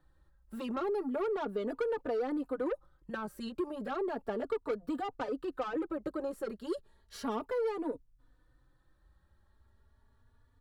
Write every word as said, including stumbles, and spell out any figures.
విమానంలో నా వెనుకున్న ప్రయాణీకుడు నా సీటు మీద నా తలకు కొద్దిగా పైకి కాళ్లు పెట్టుకునేసరికి షాకయ్యాను.